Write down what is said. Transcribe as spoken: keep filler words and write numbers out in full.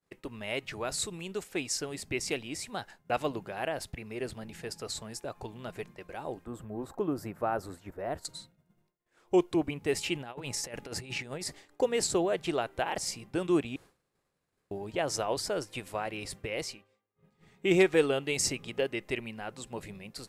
O Oriente Médio, assumindo feição especialíssima, dava lugar às primeiras manifestações da coluna vertebral, dos músculos e vasos diversos. O tubo intestinal, em certas regiões, começou a dilatar-se, dando origem às alças de várias espécies, e revelando em seguida determinados movimentos